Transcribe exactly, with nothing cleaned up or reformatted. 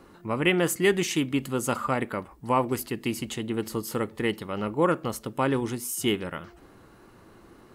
Во время следующей битвы за Харьков в августе тысяча девятьсот сорок третьего на город наступали уже с севера.